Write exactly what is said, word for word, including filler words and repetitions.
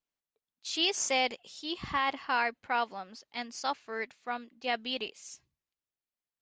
She said he had heart problems and suffered from diabetes.